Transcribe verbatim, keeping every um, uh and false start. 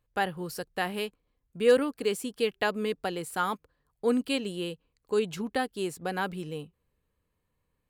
پر ہو سکتا ہے بیوروکریسی کے ٹب میں پلے سانپ ان کے لیے کوئی جھوٹا کیس بنا بھی لیں۔